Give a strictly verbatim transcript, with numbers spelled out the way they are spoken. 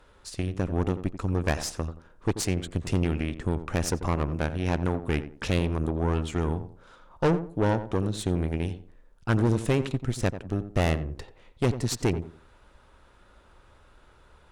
See, that would have become a vestal, which seems continually to impress upon him that he had no great claim on the world's rule. Oak walked unassumingly, and with a faintly perceptible bend, yet distinct,